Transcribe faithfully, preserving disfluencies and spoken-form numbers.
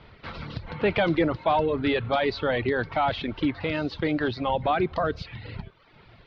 I think I'm going to follow the advice right here. Caution, keep hands, fingers, and all body parts